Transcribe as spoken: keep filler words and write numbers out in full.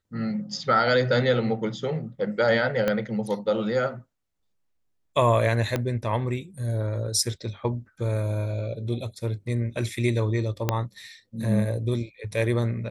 مم. تسمع أغاني تانية لأم كلثوم بتحبها، يعني أغانيك المفضلة ليها؟ اه يعني احب انت عمري، آه سيرة الحب، آه دول اكتر اتنين، الف ليلة وليلة طبعا. مم. آه دول تقريبا